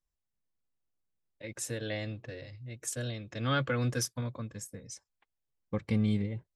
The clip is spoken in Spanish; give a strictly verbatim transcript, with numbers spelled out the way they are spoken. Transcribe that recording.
Excelente, excelente. No me preguntes cómo contesté eso, porque ni idea.